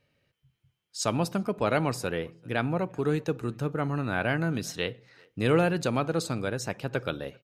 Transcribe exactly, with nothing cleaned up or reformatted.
ସମସ୍ତଙ୍କ ପରାମର୍ଶରେ ଗ୍ରାମର ପୁରୋହିତ ବୃଦ୍ଧ ବ୍ରାହ୍ମଣ ନାରାୟଣ ମିଶ୍ରେ ନିରୋଳାରେ ଜମାଦାର ସଙ୍ଗରେ ସାକ୍ଷାତ କଲେ ।